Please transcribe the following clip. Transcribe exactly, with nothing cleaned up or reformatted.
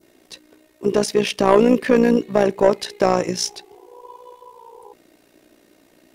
und dass wir staunen können, weil Gott da ist.